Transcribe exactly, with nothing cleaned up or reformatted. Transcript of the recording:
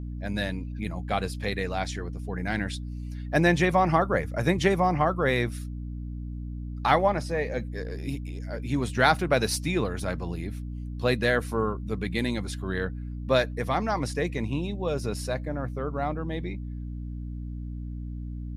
and then, you know, got his payday last year with the 49ers. And then Javon Hargrave. I think Javon Hargrave, I want to say uh, he, uh, he was drafted by the Steelers, I believe, played there for the beginning of his career. But if I'm not mistaken, he was a second or third rounder, maybe.